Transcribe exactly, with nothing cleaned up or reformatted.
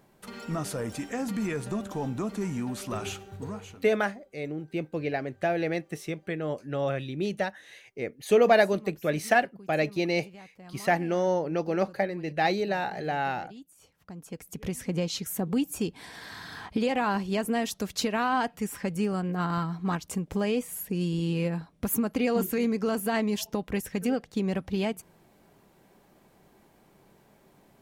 На сайте эс би эс точка ком точка эй ю слэш Russian. Temas en un tiempo que lamentablemente siempre no, nos limita. Eh, solo para contextualizar, para quienes quizás no, no conozcan en detalle la, la... в контексте происходящих событий. Лера, я знаю, что вчера ты сходила на Мартин Плейс и посмотрела своими глазами, что происходило, какие мероприятия.